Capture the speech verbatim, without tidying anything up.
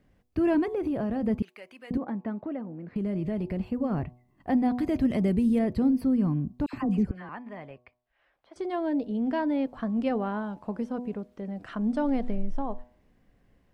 ترى ما الذي أرادت الكاتبة أن تنقله من خلال ذلك الحوار؟ الناقدة الأدبية تون سو يونغ تحدثنا عن ذلك. 최진영은 인간의 관계와 거기서 비롯되는 감정에 대해서